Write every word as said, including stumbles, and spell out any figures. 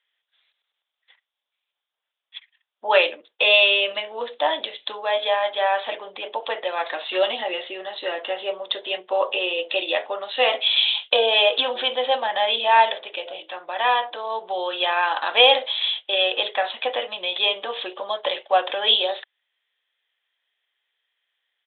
Bueno, eh, me gusta, yo estuve allá ya hace algún tiempo pues de vacaciones, había sido una ciudad que hacía mucho tiempo eh, quería conocer eh, y un fin de semana dije, ah, los tiquetes están baratos, voy a, a ver, Eh, el caso es que terminé yendo, fui como tres, cuatro días.